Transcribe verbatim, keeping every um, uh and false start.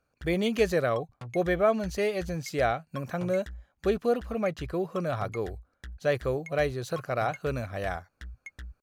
बेनि गेजेराव बबेबा मोनसे एजेन्सिआ नोंथांनो बैफोर फोरमायथिखौ होनो हागौ जायखौ रायजो सोरखारा होनो हाया।